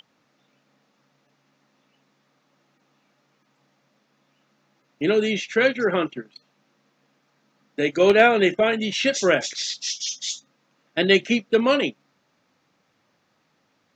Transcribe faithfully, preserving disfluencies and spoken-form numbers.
You know, these treasure hunters, they go down, they find these shipwrecks, and they keep the money.